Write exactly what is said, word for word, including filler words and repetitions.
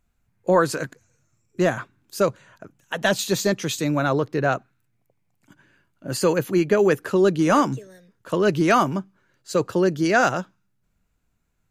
Or is it, yeah. So that's just interesting when I looked it up. So if we go with collegium, collegium, so collegia,